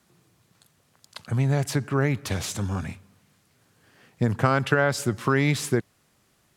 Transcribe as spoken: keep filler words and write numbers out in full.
I mean, that's a great testimony. In contrast, the priest that